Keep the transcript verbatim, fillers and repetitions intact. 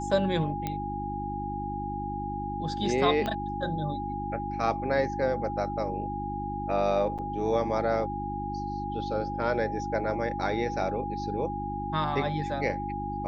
सन में हुई थी? उसकी ये स्थापना किस सन में हुई थी? स्थापना इसका मैं बताता हूँ। अ, जो हमारा जो संस्थान है जिसका नाम है I S R O, ISRO. हाँ हाँ, ठीक ये ठीक सर। है।